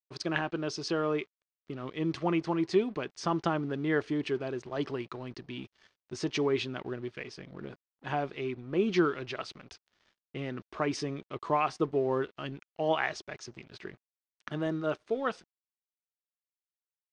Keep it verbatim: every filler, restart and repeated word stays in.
if it's going to happen necessarily, you know, in twenty twenty-two, but sometime in the near future, that is likely going to be the situation that we're going to be facing. We're going to have a major adjustment in pricing across the board in all aspects of the industry. And then the fourth